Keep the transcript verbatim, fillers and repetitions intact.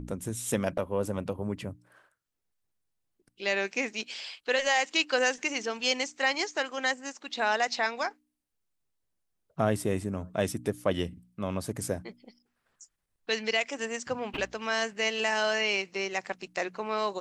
Entonces se me antojó, se me antojó mucho. Claro que sí. Pero sabes que hay cosas que sí son bien extrañas. ¿Tú alguna vez has escuchado la changua? Ay, sí, ahí sí no, ahí sí te fallé. No, no sé qué sea. Pues mira que ese sí es como un plato más del lado de, de la capital como de